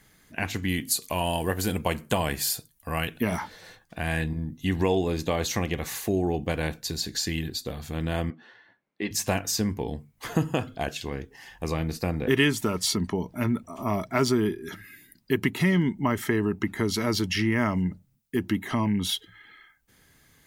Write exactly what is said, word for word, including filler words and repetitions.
attributes are represented by dice, right? Yeah. And you roll those dice trying to get a four or better to succeed at stuff. And um, it's that simple, actually, as I understand it. It is that simple. And uh, as a, it became my favorite because as a G M, it becomes